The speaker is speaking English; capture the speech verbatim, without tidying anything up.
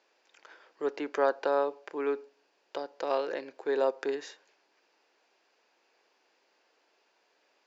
Roti Prata, Pulut Tatal, and Kueh Lapis.